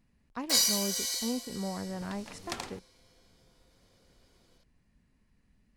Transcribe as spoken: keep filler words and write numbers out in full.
I don't know if it's anything more than I expected.